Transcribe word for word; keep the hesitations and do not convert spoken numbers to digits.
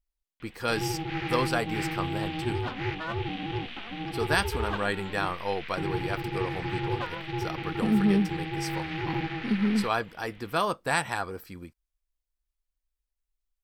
because those ideas come then too. So that's when I'm writing down, oh, by the way, you have to go to Home Depot and pick this up, or don't mm-hmm. forget to make this phone call. Mm-hmm. So I I developed that habit a few weeks